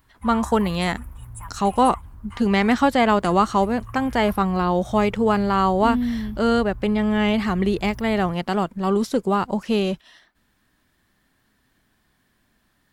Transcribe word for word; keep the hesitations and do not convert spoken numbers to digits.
บางคนอย่างเงี้ยเขาก็ถึงแม้ไม่เข้าใจเราแต่ว่าเขาตั้งใจฟังเราคอยทวนเราว่าเออแบบเป็นยังไงถามรีแอคอะไรเราเงี้ยตลอดเรารู้สึกว่าโอเค